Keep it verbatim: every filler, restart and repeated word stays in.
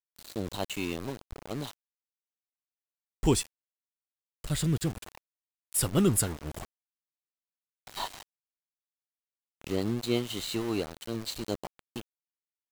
送他去孟国呢？不行，他伤得这么重，怎么能再融化？人间是休养生息的宝地，